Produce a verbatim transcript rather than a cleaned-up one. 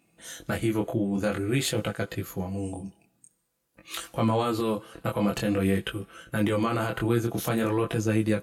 na hivyo kudhalilisha utakatifu wa Mungu kwa mawazo na kwa matendo yetu. Na ndio maana hatuwezi kufanya lolote zaidi ya